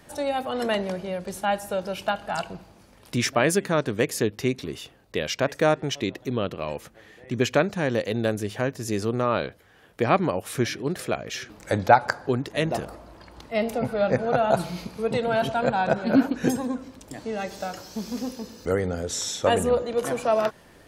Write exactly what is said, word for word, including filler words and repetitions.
What do you have on the menu here besides the, the Stadtgarten? Die Speisekarte wechselt täglich. Der Stadtgarten steht immer drauf. Die Bestandteile ändern sich halt saisonal. Wir haben auch Fisch und Fleisch. Ein Duck. Und Ente. Duck. Ente für den Bruder. Wird ihr neuer Stammladen hier, ne? He likes duck. Very nice. Also, liebe Zuschauer,